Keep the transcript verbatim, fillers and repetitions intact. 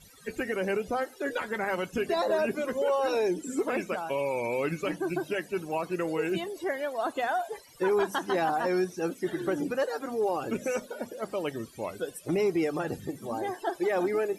a ticket ahead of time, they're not gonna have a ticket. That happened once. Somebody's like, oh, and he's like dejected, walking away. You didn't turn and walk out. It was, yeah, it was, it was super depressing. But that happened once. I felt like it was twice. But maybe it might have been twice. But yeah, we run into